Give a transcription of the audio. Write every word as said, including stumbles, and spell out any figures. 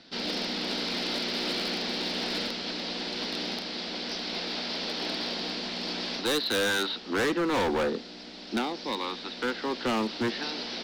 This is Radio Norway. Now follows a special transmission